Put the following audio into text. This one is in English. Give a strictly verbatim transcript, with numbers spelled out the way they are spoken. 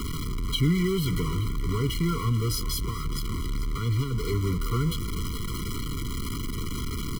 Two years ago, right here on this spot, I had a recurrent